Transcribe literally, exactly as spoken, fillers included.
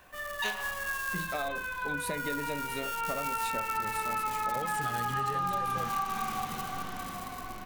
Aa, oğlum sen geleceksin bize para mı şey yaptın? Olsun ama gideceğim.